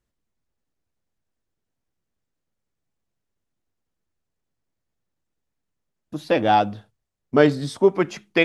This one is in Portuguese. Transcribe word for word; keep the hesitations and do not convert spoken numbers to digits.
Sossegado. Mas desculpa te ter